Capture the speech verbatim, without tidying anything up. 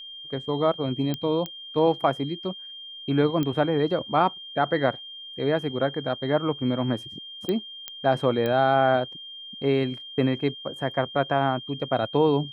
que es su hogar, donde tiene todo, todo facilito, y luego cuando tú sales de ella, va, a- te va a pegar, te voy a asegurar que te va a pegar los primeros meses, ¿sí? La soledad, el tener que pa- sacar plata tuya para todo,